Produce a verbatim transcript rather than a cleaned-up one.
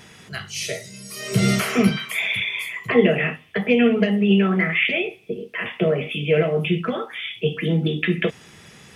nasce? Mm. Allora, appena un bambino nasce, il parto è fisiologico e quindi tutto